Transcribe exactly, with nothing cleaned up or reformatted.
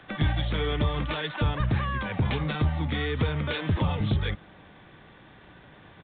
fühlt sich schön und leicht an, die Welt bewundern zu geben, wenn's ansteckt.